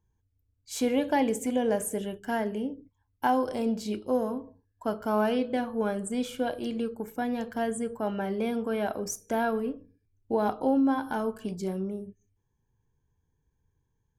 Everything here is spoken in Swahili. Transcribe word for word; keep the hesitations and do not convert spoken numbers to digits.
Shirika lisilo la serikali au N G O kwa kawaida huanzishwa ili kufanya kazi kwa malengo ya ustawi wa umma au kijamii.